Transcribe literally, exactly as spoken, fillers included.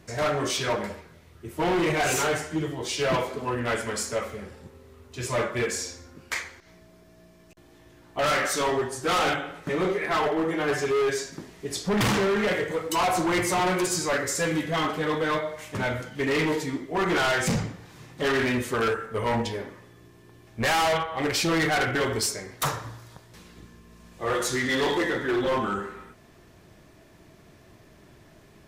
I have no shelving. If only I had a nice, beautiful shelf to organize my stuff in. Just like this. Alright, so it's done. And look at how organized it is. It's pretty sturdy. I can put lots of weights on it. This is like a seventy pound kettlebell. And I've been able to organize everything for the home gym. Now, I'm going to show you how to build this thing. Alright, so you can go pick up your lumber.